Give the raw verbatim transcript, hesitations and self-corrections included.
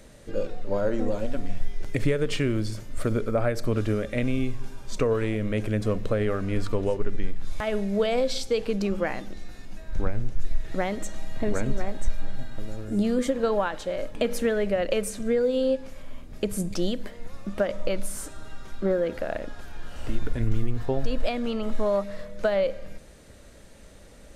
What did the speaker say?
But why are you lying to me? If you had to choose for the, the high school to do any story and make it into a play or a musical, what would it be? I wish they could do Rent. Rent? Rent. Have you Rent? seen Rent? No, you should go watch it. It's really good. It's really, it's deep, but it's really good. Deep and meaningful? Deep and meaningful, but